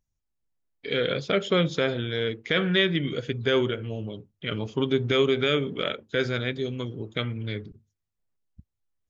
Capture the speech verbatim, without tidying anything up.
آه، أسألك سؤال سهل، كم نادي بيبقى في الدوري عموما؟ يعني المفروض الدوري ده بيبقى كذا نادي، هما بيبقوا كام نادي؟